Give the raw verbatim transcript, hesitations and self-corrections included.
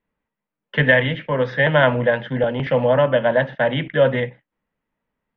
که در یک پروسه معمولا طولانی شما را به غلط فریب داده